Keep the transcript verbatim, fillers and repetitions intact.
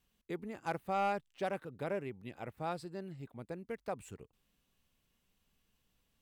ابن عرفہ چرخ غرر ابن عرفہ سٕنٛدٮ۪ن حکمتن پٮ۪ٹھ تبصرٕ۔